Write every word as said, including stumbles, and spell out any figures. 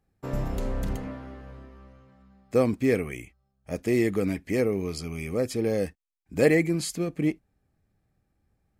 Том первый. От Иегона Первого Завоевателя до регенства при